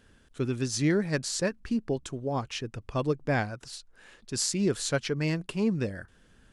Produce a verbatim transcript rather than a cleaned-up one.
For the vizier had set people to watch at the public baths, to see if such a man came there.